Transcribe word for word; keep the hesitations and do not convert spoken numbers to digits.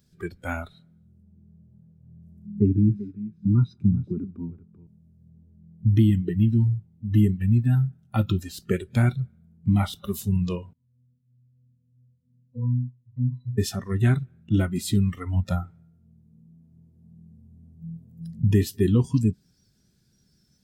despertar. Eres más que un cuerpo. Bienvenido, bienvenida a tu despertar más profundo. Desarrollar la visión remota. Desde el ojo de